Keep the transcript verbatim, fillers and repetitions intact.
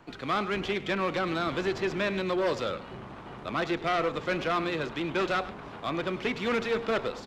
Commander-in-Chief General Gamelin visits his men in the war zone. The mighty power of the French army has been built up on the complete unity of purpose.